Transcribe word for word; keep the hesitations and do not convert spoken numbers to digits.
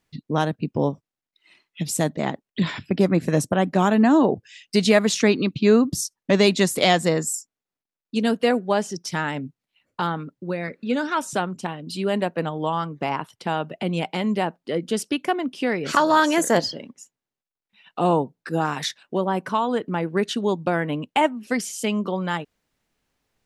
A lot of people have said that. Forgive me for this, but I gotta know. Did you ever straighten your pubes? Or are they just as is? You know, there was a time um, where, you know how sometimes you end up in a long bathtub and you end up uh, just becoming curious. How long is it? Things. Oh, gosh. Well, I call it my ritual burning every single night.